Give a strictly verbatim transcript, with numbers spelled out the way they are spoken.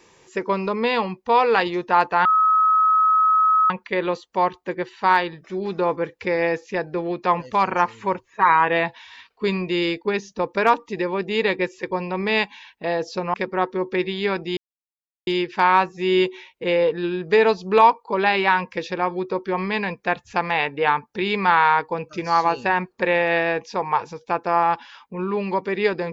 Secondo me un po' l'ha aiutata anche lo sport che fa, il judo, perché si è dovuta un Eh po' sì, sì. rafforzare. Quindi questo, però ti devo dire che secondo me eh, sono anche proprio periodi, fasi, e il vero sblocco lei anche ce l'ha avuto più o meno in terza media. Prima Ah continuava sì. sempre, insomma, sono stata un lungo periodo in